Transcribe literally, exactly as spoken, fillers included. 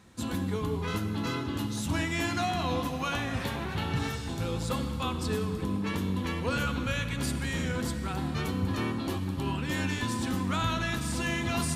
Swinging all the way, bells on bobtail ring, we're making spirits bright.